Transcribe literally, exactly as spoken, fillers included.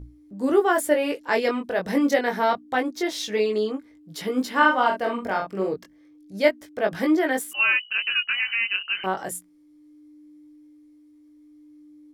गुरुवासरे अयं प्रभञ्जनः पञ्च श्रेणीं झञ्झावातं प्राप्नोत्, यत् प्रभञ्जनस्य अस्ति।